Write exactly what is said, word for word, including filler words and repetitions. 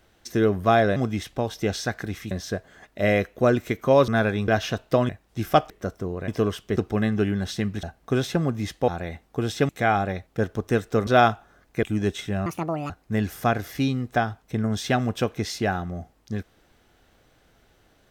Stereo Violence, siamo disposti a sacrificare, è qualche cosa che lascia attonito di fatto spettatore, lo spettatore ponendogli una semplice cosa siamo disposti a fare, cosa siamo care per poter tornare che chiuderci la nostra bolla, nel far finta che non siamo ciò che siamo, nel